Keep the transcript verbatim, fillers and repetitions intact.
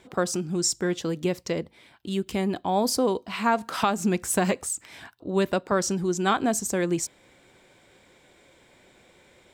person who's spiritually gifted. You can also have cosmic sex with a person who's not necessarily